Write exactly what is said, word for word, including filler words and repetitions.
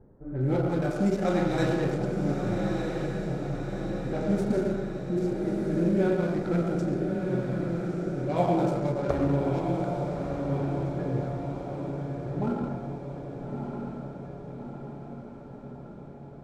Dann hört man das nicht alle gleich essen. Das müsste, wenn wir einfach, wir können das nicht. Wir brauchen das aber bei dem Ohr.